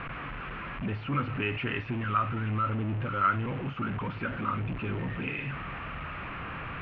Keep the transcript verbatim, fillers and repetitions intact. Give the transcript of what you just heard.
Nessuna specie è segnalata nel Mar Mediterraneo o sulle coste atlantiche europee.